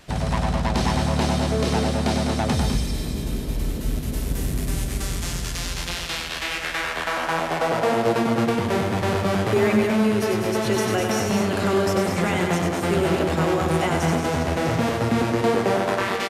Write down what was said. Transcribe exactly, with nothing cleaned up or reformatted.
Hearing your music is just like seeing the colors of trance and feeling the power of acid.